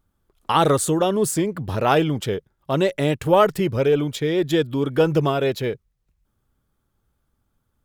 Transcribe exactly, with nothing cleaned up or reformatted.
આ રસોડાનું સિંક ભરાયેલું છે અને એંઠવાડથી ભરેલું છે, જે દુર્ગંધ મારે છે.